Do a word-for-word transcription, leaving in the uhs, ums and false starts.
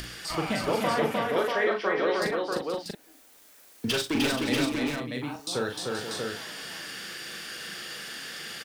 So can't go buy, go buy, go trade up for Wilson. Wilson. Just be, you know, maybe, maybe, maybe, sir, sir, sir.